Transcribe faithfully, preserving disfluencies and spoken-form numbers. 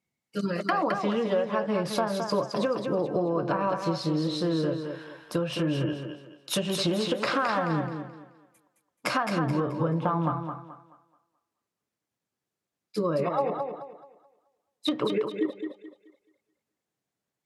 对，但我其实觉得它可以算作，就我我的爱好其实是就是就是其实是看看文文章嘛，对，然后就我